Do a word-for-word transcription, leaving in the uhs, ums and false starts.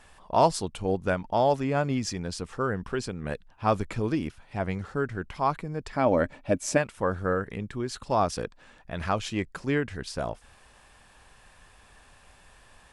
also told them all the uneasiness of her imprisonment, how the Caliph, having heard her talk in the tower, had sent for her into his closet, and how she had cleared herself.